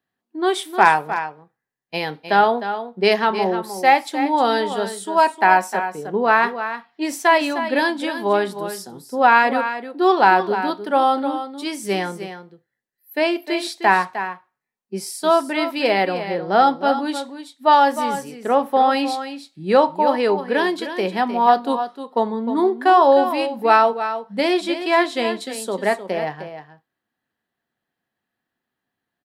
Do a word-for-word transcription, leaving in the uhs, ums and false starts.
nos falam. Então, então derramou, derramou o sétimo anjo a sua taça pelo ar, e saiu grande voz do santuário do lado do trono, dizendo: Feito está. E sobrevieram relâmpagos, vozes e trovões, e ocorreu grande terremoto, como nunca houve igual desde que há gente sobre a terra.